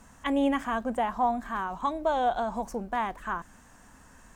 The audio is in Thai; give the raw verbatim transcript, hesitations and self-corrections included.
อันนี้นะคะกุญแจห้องค่ะห้องเบอร์เอ่อหกศูนย์แปดค่ะ